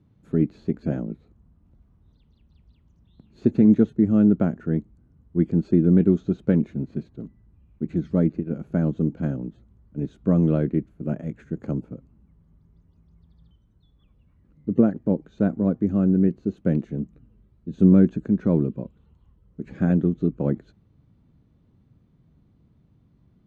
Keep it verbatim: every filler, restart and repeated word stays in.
three to six hours. Sitting just behind the battery, we can see the middle suspension system, which is rated at one thousand pounds and is sprung loaded for that extra comfort. The black box sat right behind the mid suspension is the motor controller box, which handles the bike's